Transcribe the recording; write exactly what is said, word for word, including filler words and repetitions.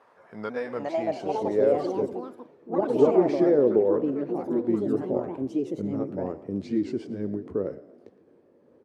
In the name of Jesus, we ask that what we share, Lord, will be your heart and not mine. In Jesus' name we pray.